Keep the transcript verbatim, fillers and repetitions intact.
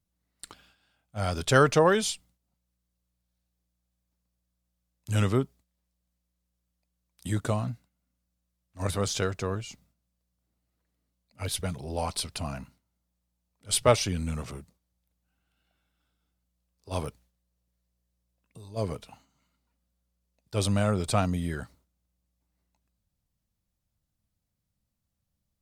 Uh, the territories, Nunavut, Yukon, Northwest Territories. I spent lots of time, especially in Nunavut. Love it. Love it. Doesn't matter the time of year.